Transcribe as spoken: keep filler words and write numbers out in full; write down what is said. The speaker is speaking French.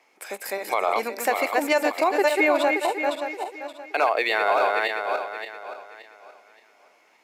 Très très bien. Voilà. Et donc ça fait combien de temps que tu es au Japon ? Alors, eh bien... Euh,